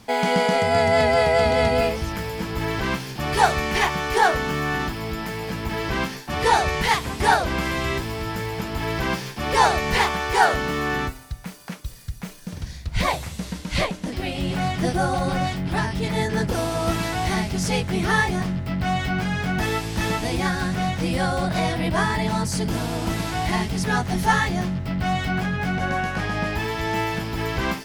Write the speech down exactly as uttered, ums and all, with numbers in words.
Take me higher. The young, the old, everybody wants to go. Packers brought the fire.